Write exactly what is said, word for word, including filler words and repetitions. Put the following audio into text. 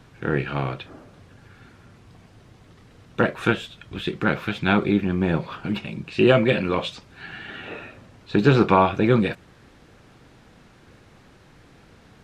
Very hard. Breakfast, was it breakfast? No, evening meal. I'm getting, see, I'm getting lost. So he does the bar, they go and get